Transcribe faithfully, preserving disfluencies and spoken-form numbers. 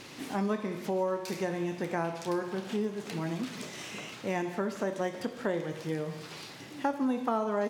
I'm looking forward to getting into God's Word with you this morning. And first, I'd like to pray with you. Heavenly Father, I